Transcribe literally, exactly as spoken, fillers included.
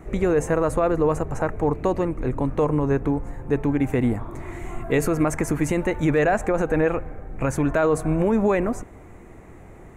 cepillo de cerdas suaves lo vas a pasar por todo el contorno de tu, de tu grifería. Eso es más que suficiente y verás que vas a tener resultados muy buenos.